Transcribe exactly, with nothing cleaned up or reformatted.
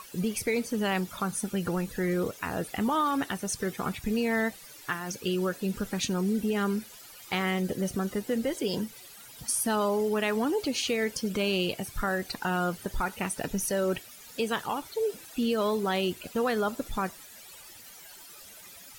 the experiences that I'm constantly going through as a mom, as a spiritual entrepreneur, as a working professional medium, and this month has been busy. So what I wanted to share today as part of the podcast episode is I often feel like, though I love the pod,